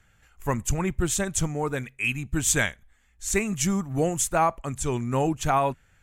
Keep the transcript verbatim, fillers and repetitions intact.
from twenty percent to more than eighty percent. Saint Jude won't stop until no child